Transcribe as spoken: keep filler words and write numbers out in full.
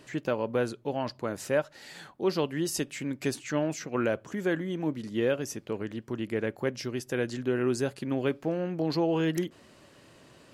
arobase orange point f r. Aujourd'hui, c'est une question sur la plus-value immobilière et c'est Aurélie Poligalaquette, juriste à la D I L de la Lozère, qui nous répond. Bonjour Aurélie.